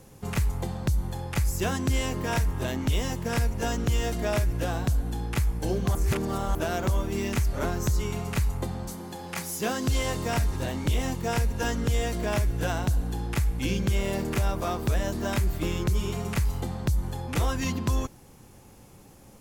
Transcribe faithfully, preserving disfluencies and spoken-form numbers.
Все некогда, никогда, никогда у мама здоровье спроси. Все некогда, никогда, никогда, и некого в этом винить. Но ведь будет